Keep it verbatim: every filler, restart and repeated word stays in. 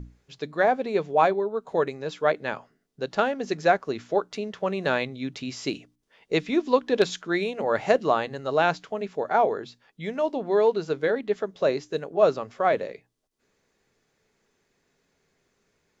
The gravity of why we're recording this right now. The time is exactly fourteen twenty-nine U T C. If you've looked at a screen or a headline in the last twenty-four hours, you know the world is a very different place than it was on Friday.